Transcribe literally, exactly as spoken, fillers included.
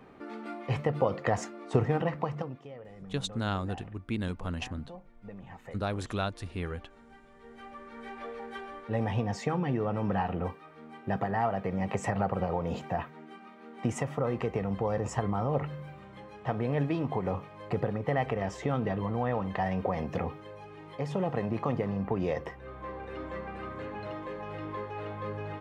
Este podcast surgió en respuesta a un quiebre de mi just now that it would be no punishment, and I was glad to hear it. La imaginación me ayudó a nombrarlo. La palabra tenía que ser la protagonista. Dice Freud que tiene un poder ensalmador. También el vínculo, que permite la creación de algo nuevo en cada encuentro. Eso lo aprendí con Jeanine Puyet.